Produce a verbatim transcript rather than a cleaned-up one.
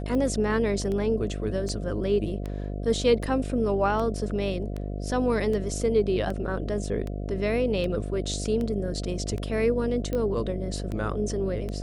Hannah's manners and language were those of a lady, though she had come from the wilds of Maine, somewhere in the vicinity of Mount Desert, the very name of which seemed in those days to carry one into a wilderness of mountains and waves.